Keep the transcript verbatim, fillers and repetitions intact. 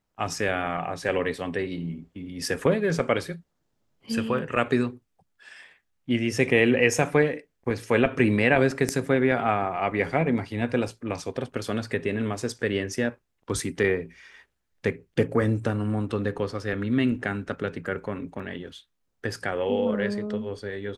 hacia, hacia el horizonte y, y se fue, desapareció. Se fue Sí. rápido. Y dice que él, esa fue, pues fue la primera vez que él se fue via- a, a viajar. Imagínate las, las otras personas que tienen más experiencia, pues sí te, te, te cuentan un montón de cosas. Y a mí me encanta platicar con, con ellos, pescadores y No. todos ellos.